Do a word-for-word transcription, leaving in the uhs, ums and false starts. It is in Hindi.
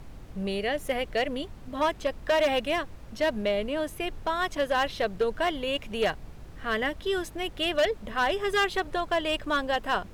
मेरा सहकर्मी बहुत चक्का रह गया जब मैंने उसे पाँच हज़ार शब्दों का लेख दिया, हालांकि उसने केवल ढाई हज़ार शब्दों का लेख मांगा था।